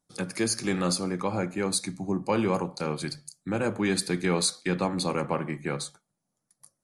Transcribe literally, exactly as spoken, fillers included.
et kesklinnas oli kahe kioski puhul palju arutelusid - Merepuiestee kiosk ja Tammsaare pargi kiosk.